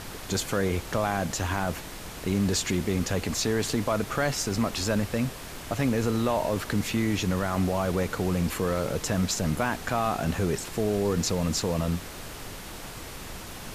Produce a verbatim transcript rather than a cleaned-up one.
just very glad to have the industry being taken seriously by the press as much as anything. I think there's a lot of confusion around why we're calling for a, a ten percent V A T cut and who it's for and so on and so on. And